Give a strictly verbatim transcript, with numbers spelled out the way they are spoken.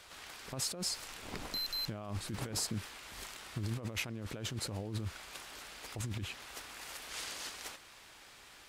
Passt das? Ja, Südwesten. Dann sind wir wahrscheinlich auch gleich schon zu Hause. Hoffentlich.